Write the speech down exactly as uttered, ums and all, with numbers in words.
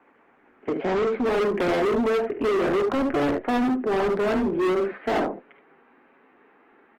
The Chinese yuan bearing was in the local platform one bond yield fell.